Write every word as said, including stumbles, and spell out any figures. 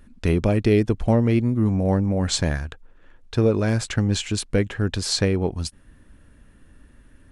Day by day the poor maiden grew more and more sad, till at last her mistress begged her to say what was